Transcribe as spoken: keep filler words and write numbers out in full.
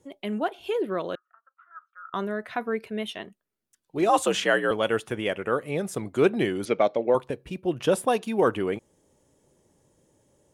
and what his role is as a pastor on the Recovery Commission. We also share your letters to the editor and some good news about the work that people just like you are doing